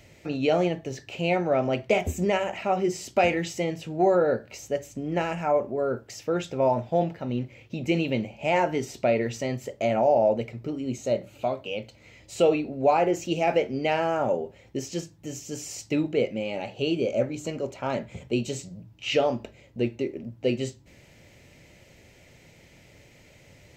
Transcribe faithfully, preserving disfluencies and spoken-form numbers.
I'm yelling at this camera. I'm like, that's not how his spider sense works. That's not how it works. First of all, in Homecoming, he didn't even have his spider sense at all. They completely said, fuck it. So why does he have it now? This just, this is stupid, man. I hate it every single time. They just jump. Like, they just...